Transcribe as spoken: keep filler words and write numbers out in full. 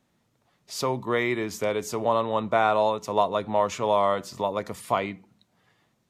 so great is that it's a one-on-one battle. It's a lot like martial arts. It's a lot like a fight.